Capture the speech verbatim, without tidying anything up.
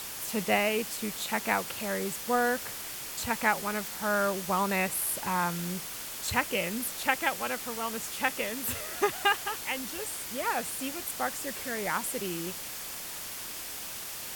today to check out Carrie's work, check out one of her wellness um, check-ins, check out one of her wellness check-ins, and just, yeah, see what sparks your curiosity.